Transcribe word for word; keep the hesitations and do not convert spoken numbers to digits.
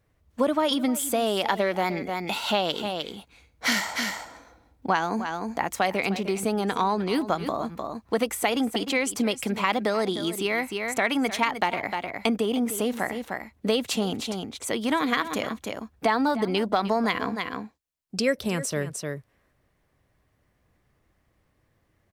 What do I even say other than, hey? Well, well, that's why they're introducing an all-new Bumble, with exciting features to make compatibility easier, starting the chat better, and dating safer. They've changed, so you don't have to. Download the new Bumble now. Dear Cancer.